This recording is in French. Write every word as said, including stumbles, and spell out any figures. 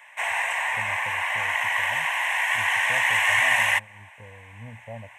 comment ça va faire, et cetera. Et tout ça, c'est vraiment, nous, on prend notre